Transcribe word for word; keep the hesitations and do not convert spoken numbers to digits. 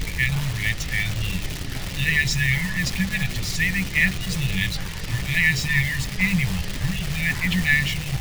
Writes at home. I S A R is committed to saving animals' lives through I S A R's annual Worldwide International